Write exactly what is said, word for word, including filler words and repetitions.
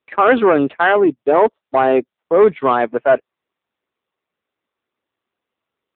cars were entirely built by ProDrive without